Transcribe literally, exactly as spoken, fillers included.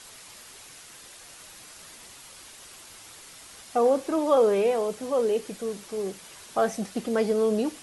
É outro rolê, é outro rolê que tu, tu fala assim, tu fica imaginando mil